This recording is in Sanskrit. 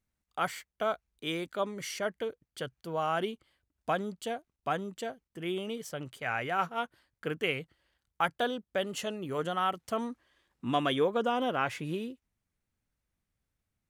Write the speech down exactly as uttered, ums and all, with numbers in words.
अष्ट एकं षट् चत्वारि पञ्च पञ्च त्रीणि सङ्ख्यायाः कृते अटल् पेन्शन् योजनार्थं मम योगदानराशिः